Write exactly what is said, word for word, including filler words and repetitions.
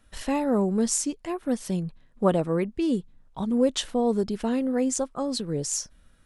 Pharaoh must see everything, whatever it be, on which fall the divine rays of Osiris.